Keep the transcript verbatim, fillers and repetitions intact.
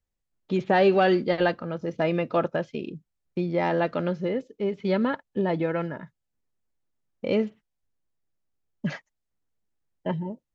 Quizá igual ya la conoces, ahí me cortas si, si ya la conoces. Eh, se llama La Llorona. Es, ajá.